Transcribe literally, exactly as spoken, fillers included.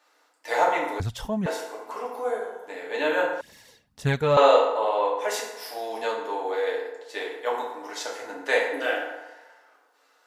대한민국에서 처음이었을 거예요. 그럴 거예요. 네, 왜냐면 제가 어, 팔십구 년도에 이제 연극 공부를 시작했는데 네.